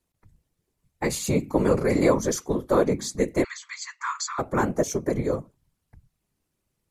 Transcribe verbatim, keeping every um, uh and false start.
Així com els relleus escultòrics de temes vegetals a la planta superior.